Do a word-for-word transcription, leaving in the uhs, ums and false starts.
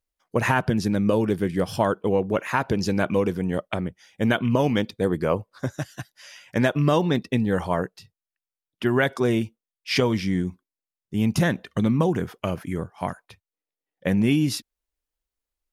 what happens in the motive of your heart, or what happens in that motive in your, I mean, in that moment, there we go. And that moment in your heart directly shows you the intent or the motive of your heart. And these